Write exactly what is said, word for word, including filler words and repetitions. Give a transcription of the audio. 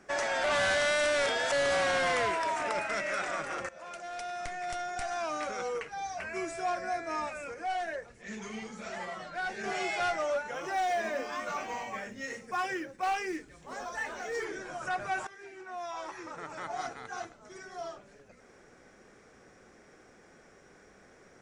Nous sommes les Marseillais et nous allons, et nous allons gagner. Nous allons gagner. Paris, Paris. Ça passe.